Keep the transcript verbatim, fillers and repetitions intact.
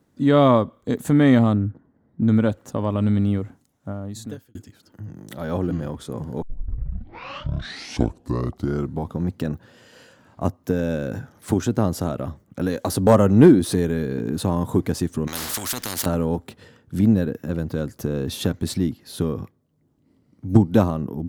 Ja, för mig är han nummer ett av alla nummer nior uh, just nu. Definitivt. Mm, ja, jag håller med också. Och sagt att det är bakom micken. Att uh, fortsätta han så här. Eller alltså bara nu så, är det, så har han sjuka siffror. Men fortsätter han så här och vinner eventuellt uh, Champions League så borde han och